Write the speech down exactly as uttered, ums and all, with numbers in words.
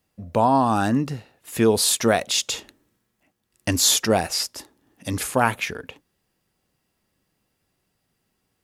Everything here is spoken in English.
bond feels stretched and stressed and fractured.